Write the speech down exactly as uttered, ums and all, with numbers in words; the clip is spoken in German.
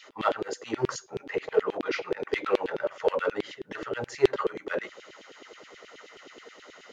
machen es die jüngsten technologischen Entwicklungen erforderlich, differenziertere Überlegungen